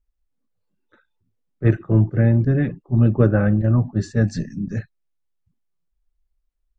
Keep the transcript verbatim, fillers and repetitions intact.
Per comprendere come guadagnano queste aziende.